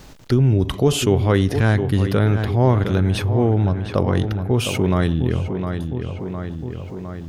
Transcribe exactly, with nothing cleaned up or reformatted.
Tõmmud kossuhaid rääkisid ainult Haarlemis hoomatavaid kossunalju.